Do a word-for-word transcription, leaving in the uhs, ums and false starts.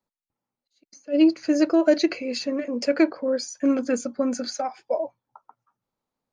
She studied physical education and took a course in the disciplines of softball.